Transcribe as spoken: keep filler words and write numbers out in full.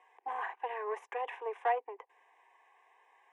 Oh, but I was dreadfully frightened.